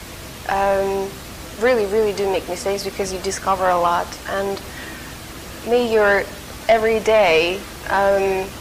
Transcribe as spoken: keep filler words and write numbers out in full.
um, really, really do make mistakes because you discover a lot, and may your every day um,